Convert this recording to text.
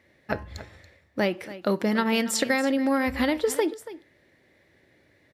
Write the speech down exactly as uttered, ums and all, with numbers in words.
like open on my Instagram anymore. I kind of just like